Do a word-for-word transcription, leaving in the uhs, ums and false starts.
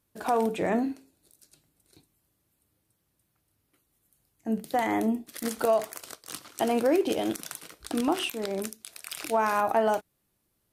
cauldron. And then we've got an ingredient, a mushroom. Wow, I love it.